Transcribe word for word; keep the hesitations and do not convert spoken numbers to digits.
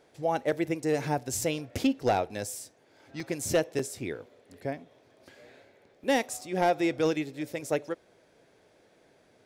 want everything to have the same peak loudness, you can set this here, okay? Next, you have the ability to do things like